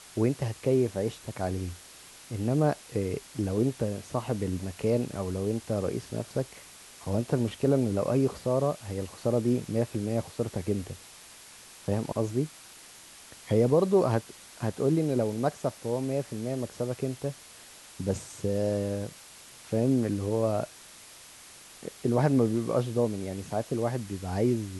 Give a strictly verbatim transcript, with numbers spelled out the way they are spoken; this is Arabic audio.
وانت هتكيف عيشتك عليه. انما آه، لو انت صاحب المكان او لو انت رئيس نفسك، هو انت المشكلة ان لو اي خسارة، هي الخسارة دي مية في المية خسارتك انت. فاهم قصدي؟ هي برضو هت هتقولي ان لو المكسب فهو مية في المية مكسبك انت. بس آه، فاهم اللي هو الواحد ما بيبقاش ضامن، يعني ساعات الواحد بيبقى عايز